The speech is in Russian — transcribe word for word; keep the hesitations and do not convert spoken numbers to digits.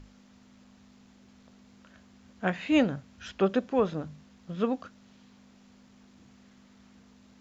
афина что ты поздно звук